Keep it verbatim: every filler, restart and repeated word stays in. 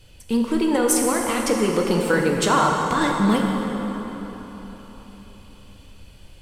including those who aren't actively looking for a new job, but might